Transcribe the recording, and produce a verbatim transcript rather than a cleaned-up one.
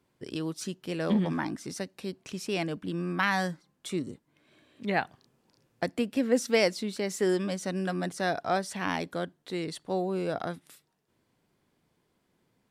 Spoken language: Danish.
erotik eller mm-hmm. romance, så kan klichéerne jo blive meget tykke. Ja. Og det kan være svært, synes jeg, at sidde med, sådan, når man så også har et godt øh, sprogøre og